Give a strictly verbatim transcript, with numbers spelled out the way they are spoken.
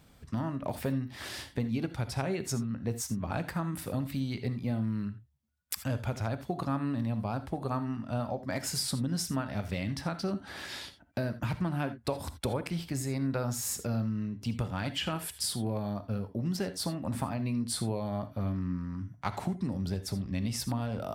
Ne? Und auch wenn, wenn jede Partei jetzt im letzten Wahlkampf irgendwie in ihrem äh, Parteiprogramm, in ihrem Wahlprogramm äh, Open Access zumindest mal erwähnt hatte, äh, hat man halt doch deutlich gesehen, dass ähm, die Bereitschaft zur äh, Umsetzung und vor allen Dingen zur ähm, akuten Umsetzung, nenne ich es mal,